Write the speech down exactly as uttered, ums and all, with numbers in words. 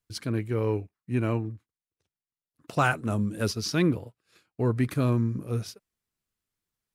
It's going to go, you know, platinum as a single or become a